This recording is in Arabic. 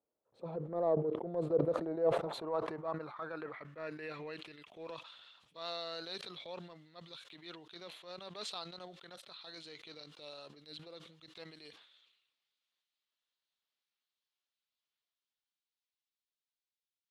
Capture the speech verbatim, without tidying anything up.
صاحب ملعب وتكون مصدر دخل ليا، وفي نفس الوقت بعمل الحاجة اللي بحبها اللي هي هوايتي الكورة. فلقيت الحوار م- مبلغ كبير وكده، فأنا بسعى إن أنا ممكن أفتح حاجة زي كده. أنت بالنسبة لك ممكن تعمل إيه؟